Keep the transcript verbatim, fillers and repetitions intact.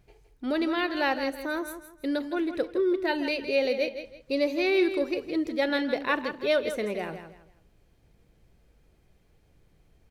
monument de la renaissance ina hollita ummital leyɗele ɗe ina heewi ko heƴƴinta jananɓe arde ƴeewɗe Sénégal